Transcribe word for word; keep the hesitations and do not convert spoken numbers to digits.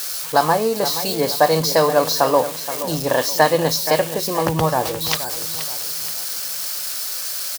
La mare i les filles varen seure al saló i hi restaren esquerpes i malhumorades.